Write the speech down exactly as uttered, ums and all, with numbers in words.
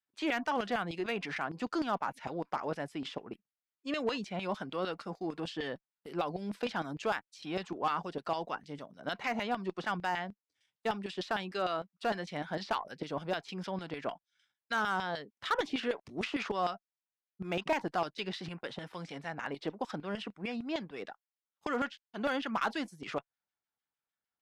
既然到了这样的一个位置上，你就更要把财务把握在自己手里。因为我以前有很多的客户都是老公非常能赚，企业主啊或者高管这种的，那太太要么就不上班，要么就是上一个赚的钱很少的这种比较轻松的这种。那他们其实不是说没 get 到这个事情本身风险在哪里，只不过很多人是不愿意面对的，或者说很多人是麻醉自己说